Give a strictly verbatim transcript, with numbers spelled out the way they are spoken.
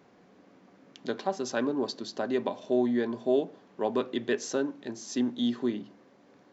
the class assignment was to study about Ho Yuen Hoe Robert Ibbetson and Sim Yi Hui